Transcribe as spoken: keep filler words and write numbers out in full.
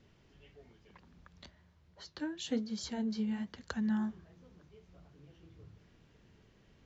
сто шестьдесят девятый канал